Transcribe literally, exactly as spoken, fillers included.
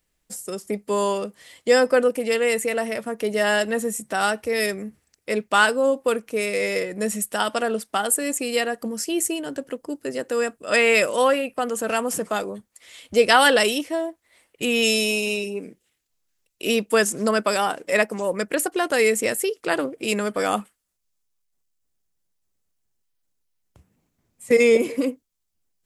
Estos, tipo, yo me acuerdo que yo le decía a la jefa que ya necesitaba que el pago porque necesitaba para los pases y ella era como, sí, sí, no te preocupes, ya te voy a... eh, hoy cuando cerramos te pago. Llegaba la hija y, y pues no me pagaba. Era como, ¿me presta plata? Y decía, sí, claro, y no me pagaba. Sí.